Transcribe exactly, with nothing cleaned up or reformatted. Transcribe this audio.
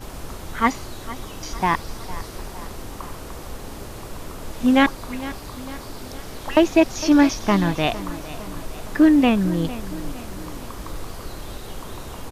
発した。ひな、解説しましたので、訓練に